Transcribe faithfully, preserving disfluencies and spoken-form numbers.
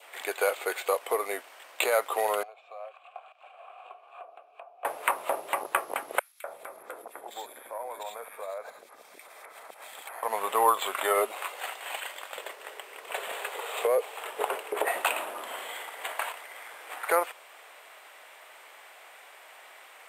Get that fixed up. Put a new cab corner in this side. Solid on this side. Some of the doors are good, but got to